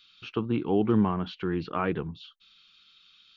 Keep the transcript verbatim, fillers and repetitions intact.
of the older monastery's items.